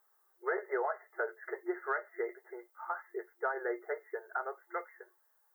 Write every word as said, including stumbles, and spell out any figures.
Radioisotopes can differentiate between passive dilatation and obstruction.